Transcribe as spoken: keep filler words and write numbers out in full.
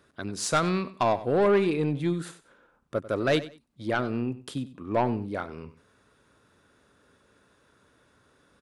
And some are hoary in youth, but the late young keep long young.